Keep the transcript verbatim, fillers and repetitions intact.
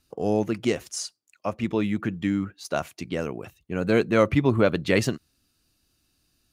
all the gifts of people you could do stuff together with. You know, there, there are people who have adjacent